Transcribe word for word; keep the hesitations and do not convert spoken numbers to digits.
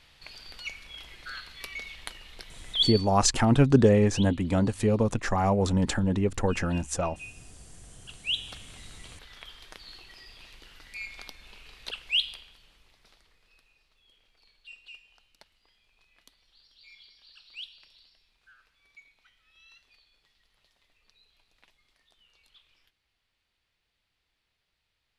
He had lost count of the days and had begun to feel that the trial was an eternity of torture in itself.